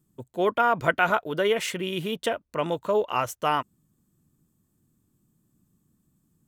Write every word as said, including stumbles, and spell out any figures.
कोटाभटः उदयश्रीः च प्रमुखौ आस्ताम्।